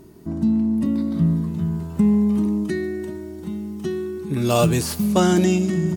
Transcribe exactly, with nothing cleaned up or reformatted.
Love is funny,